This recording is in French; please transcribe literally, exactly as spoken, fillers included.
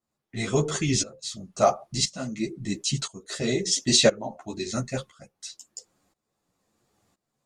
Les reprises sont à distinguer des titres créés spécialement pour des interprètes.